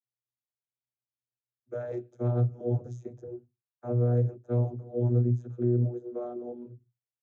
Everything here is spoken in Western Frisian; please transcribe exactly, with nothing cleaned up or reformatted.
Bij twaalf moarn besitten hawwe wy in tal gewone lytse glearmûzen waarnommen.